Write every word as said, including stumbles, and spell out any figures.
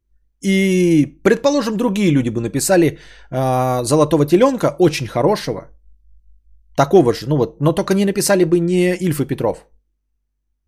И, предположим, другие люди бы написали э, «Золотого теленка», очень хорошего, такого же, ну вот, но только не написали бы не Ильф и Петров.